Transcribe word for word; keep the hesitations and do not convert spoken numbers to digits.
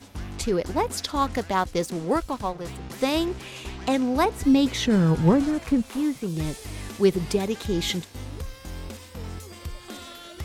to it. Let's talk about this workaholism thing, and let's make sure we're not confusing it with dedication